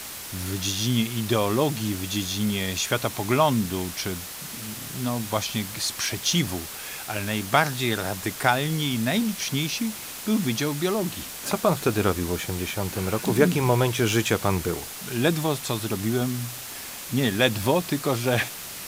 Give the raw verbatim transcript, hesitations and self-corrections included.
w dziedzinie ideologii, w dziedzinie światopoglądu, czy no właśnie sprzeciwu, ale najbardziej radykalni i najliczniejsi był Wydział Biologii. Co pan wtedy robił w osiemdziesiątym roku? W jakim momencie życia pan był? Ledwo co zrobiłem, nie ledwo, tylko że